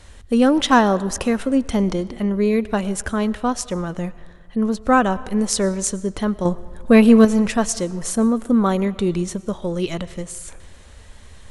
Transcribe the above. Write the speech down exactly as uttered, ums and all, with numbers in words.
The young child was carefully tended and reared by his kind foster mother, and was brought up in the service of the temple, where he was entrusted with some of the minor duties of the holy edifice.